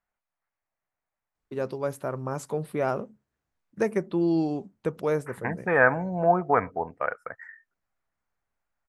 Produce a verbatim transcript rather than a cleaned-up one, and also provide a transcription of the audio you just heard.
Y ya tú vas a estar más confiado de que tú te puedes Sí, sí, defender. es un muy buen punto ese.